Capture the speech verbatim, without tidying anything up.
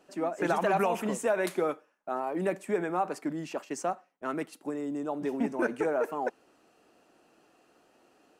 Tu vois, et juste à la fin, on finissait avec euh, une actu M M A parce que lui, il cherchait ça. Et un mec qui se prenait une énorme dérouillée dans la gueule à la fin.